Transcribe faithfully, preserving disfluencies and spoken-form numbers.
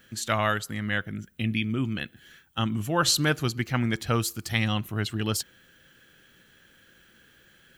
stars in the American indie movement. Um, before Smith was becoming the toast of the town for his realistic